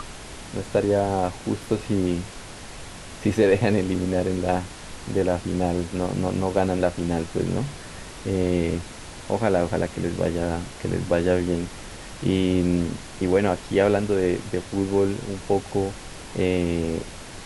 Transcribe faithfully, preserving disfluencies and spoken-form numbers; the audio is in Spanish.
No estaría justo si, si se dejan eliminar en la de la final, no, no, no ganan la final, pues, ¿no? Eh, ojalá, ojalá que les vaya, que les vaya bien. Y, y bueno, aquí hablando de, de fútbol un poco, eh,